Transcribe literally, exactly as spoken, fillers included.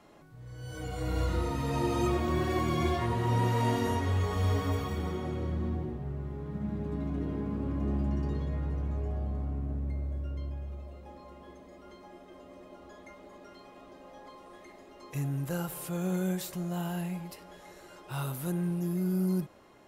In the first light of a new